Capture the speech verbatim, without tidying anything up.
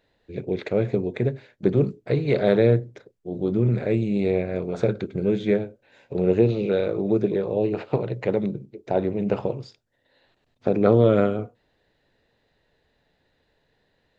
والكواكب وكده بدون أي آلات وبدون أي وسائل تكنولوجيا، ومن غير وجود ال إيه آي ولا الكلام بتاع اليومين ده خالص. فاللي هو